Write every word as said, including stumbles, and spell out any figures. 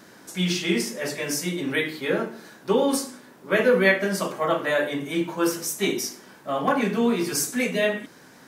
species, as you can see in red here, those whether reactants or product they are in aqueous states. Uh, what you do is you split them